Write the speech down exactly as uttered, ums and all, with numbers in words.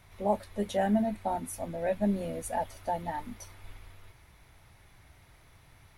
blocked the German advance on the river Meuse at Dinant.